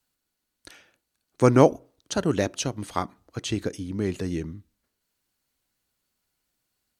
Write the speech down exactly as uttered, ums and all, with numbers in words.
Hvornår tager du laptoppen frem og tjekker e-mail derhjemme?